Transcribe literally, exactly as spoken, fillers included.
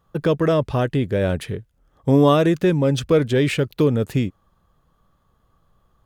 કપડાં ફાટી ગયાં છે. હું આ રીતે મંચ પર જઈ શકતો નથી.